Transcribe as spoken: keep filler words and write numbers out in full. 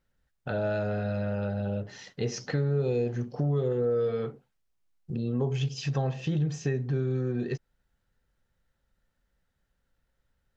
Euh, est-ce que euh, du coup euh, l'objectif dans le film c'est de